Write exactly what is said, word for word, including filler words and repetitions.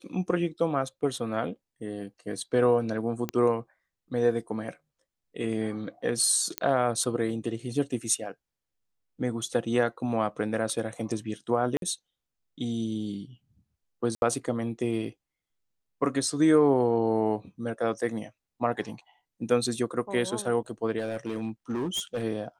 un proyecto más personal, eh, que espero en algún futuro me dé de comer. Em, es, ah, sobre inteligencia artificial. Me gustaría como aprender a hacer agentes virtuales y pues básicamente porque estudio mercadotecnia, marketing. Entonces yo creo que eso es Oh, algo que podría darle un plus eh,